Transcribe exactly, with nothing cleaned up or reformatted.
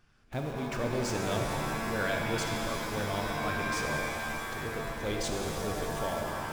Haven't we troubles enough where at Worcester Park went off by himself to look at the place where the cliff had fallen?